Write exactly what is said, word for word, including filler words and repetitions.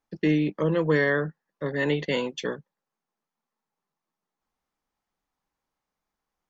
to be unaware of any danger.